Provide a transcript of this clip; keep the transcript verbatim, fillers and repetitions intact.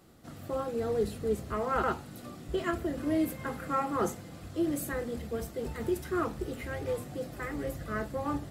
families with aura. He often reads a car house in the sandy Western. At this time, the Chinese his families are born